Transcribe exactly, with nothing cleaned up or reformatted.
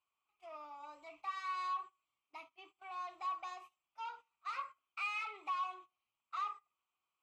all the time. The people on the bus go up and down, up